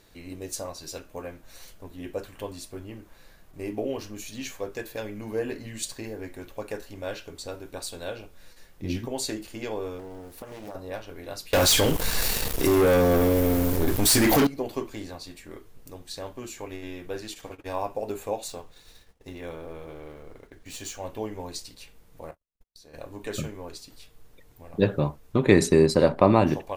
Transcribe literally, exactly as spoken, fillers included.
il est médecin, c'est ça le problème. Donc il n'est pas tout le temps disponible. Mais bon, je me suis dit, je pourrais peut-être faire une nouvelle illustrée avec trois quatre images comme ça de personnages. Et j'ai commencé à écrire euh, fin de l'année dernière, j'avais l'inspiration. Et euh, donc c'est des chroniques d'entreprise, hein, si tu veux. Donc c'est un peu sur les, basé sur les rapports de force. Et, euh, et puis c'est sur un ton humoristique. Voilà. C'est à vocation humoristique. Voilà. D'accord. Ok, c'est, ça a l'air pas mal.